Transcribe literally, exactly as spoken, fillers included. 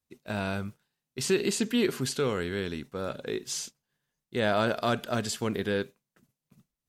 Um, it's a it's a beautiful story, really, but it's yeah. I I, I just wanted a